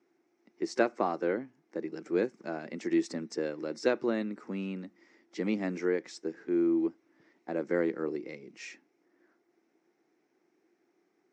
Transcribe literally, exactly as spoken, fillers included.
His stepfather that he lived with uh, introduced him to Led Zeppelin, Queen, Jimi Hendrix, The Who, at a very early age.